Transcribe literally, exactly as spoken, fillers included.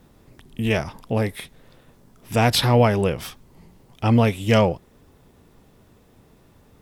Yeah, like, that's how I live. I'm like, yo,